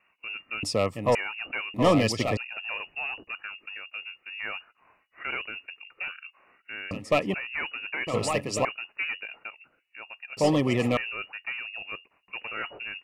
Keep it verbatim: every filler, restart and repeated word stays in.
of oh, knownness because but you know, life is life. If only we didn't know